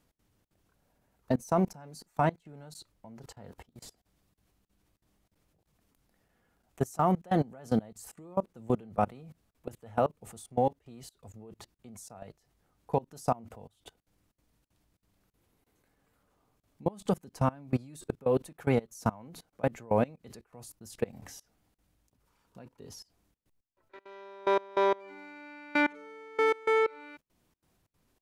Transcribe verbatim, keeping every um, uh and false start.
and sometimes fine-tuners on the tailpiece. The sound then resonates throughout the wooden body with the help of a small piece of wood inside, called the sound post. Most of the time we use a bow to create sound by drawing it across the strings, like this.